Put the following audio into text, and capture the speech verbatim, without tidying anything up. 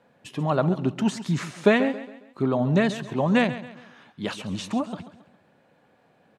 justement l'amour de tout ce qui fait que l'on est ce que l'on est. Il y a son histoire,